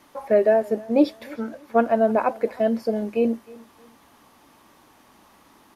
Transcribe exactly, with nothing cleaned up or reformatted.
Hauptfelder sind nicht voneinander abgetrennt, sondern gehen